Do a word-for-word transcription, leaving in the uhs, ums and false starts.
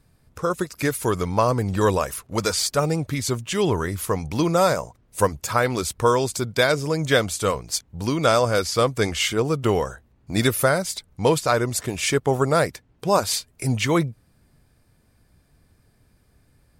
Perfect gift for the mom in your life with a stunning piece of jewelry from Blue Nile. From timeless pearls to dazzling gemstones, Blue Nile has something she'll adore. Need it fast? Most items can ship overnight. Plus, enjoy